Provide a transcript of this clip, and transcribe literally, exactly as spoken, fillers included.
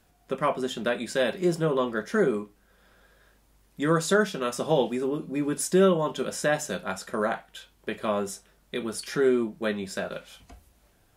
the proposition that you said is no longer true, your assertion as a whole, we, we would still want to assess it as correct, because it was true when you said it.